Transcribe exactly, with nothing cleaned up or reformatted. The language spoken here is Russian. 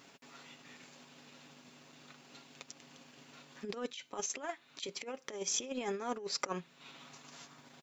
дочь посла четвертая серия на русском